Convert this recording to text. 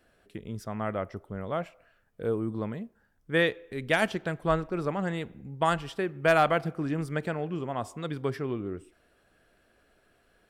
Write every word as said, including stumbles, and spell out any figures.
ki insanlar daha çok kullanıyorlar e, uygulamayı. Ve gerçekten kullandıkları zaman hani bunch işte beraber takılacağımız mekan olduğu zaman aslında biz başarılı oluyoruz.